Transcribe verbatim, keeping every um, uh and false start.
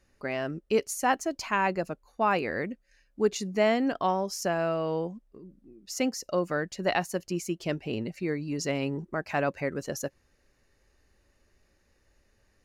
it sets a tag of acquired, which then also syncs over to the S F D C campaign if you're using Marketo paired with S F D C.